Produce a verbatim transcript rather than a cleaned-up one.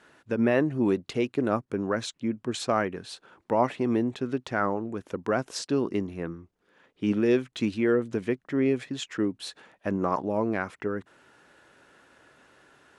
The men who had taken up and rescued Brasidas brought him into the town with the breath still in him. He lived to hear of the victory of his troops, and not long after